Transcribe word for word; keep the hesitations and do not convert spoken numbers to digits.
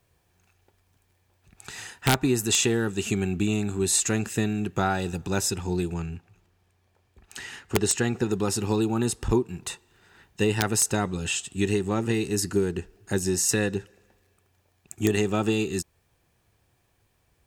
Happy is the share of the human being who is strengthened by the Blessed Holy One. For the strength of the Blessed Holy One is potent. They have established, Yud-Heh-Vav-Heh is good, as is said, Yud-Heh-Vav-Heh is